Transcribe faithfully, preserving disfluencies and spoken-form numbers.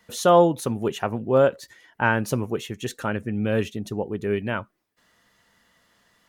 sold, some of which haven't worked, and some of which have just kind of been merged into what we're doing now.